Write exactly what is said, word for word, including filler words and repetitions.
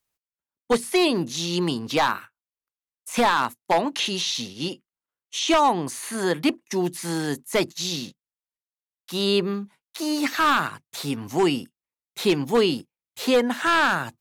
不勝移民者，且放棄時，想使立主之責義。今記下天威，天威天下